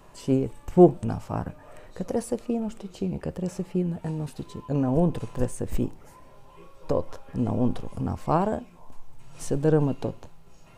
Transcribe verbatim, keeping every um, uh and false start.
și e pu în afară. Că trebuie să fii nu știu cine, că trebuie să fii în nu știu cine. Înăuntru trebuie să fii tot. Înăuntru, în afară, se dărâmă tot.